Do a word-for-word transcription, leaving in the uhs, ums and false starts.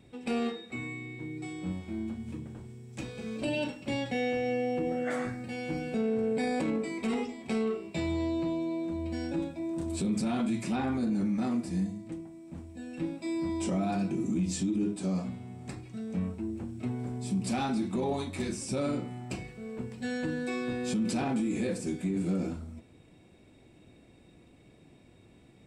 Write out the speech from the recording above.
Sometimes you climbing a mountain, try to reach to the top. Sometimes the going gets tough, sometimes you have to give up.